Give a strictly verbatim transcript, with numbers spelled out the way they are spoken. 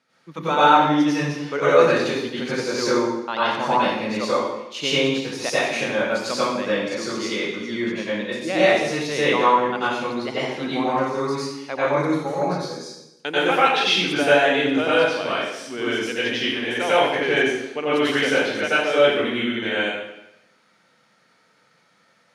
for bad reasons, but others just because they're so iconic and they sort of change the perception of something associated with Eurovision. And it's, yeah, it's just to say Yara International was definitely one of those, uh, one of those performances. And the, and the fact that she was there in the first place was an achievement in itself, because when I was researching this episode, when you were going to